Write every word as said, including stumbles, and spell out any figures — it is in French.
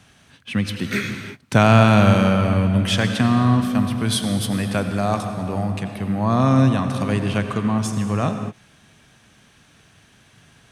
Je m'explique. T'as, euh, donc chacun fait un petit peu son, son état de l'art pendant quelques mois. Il y a un travail déjà commun à ce niveau-là.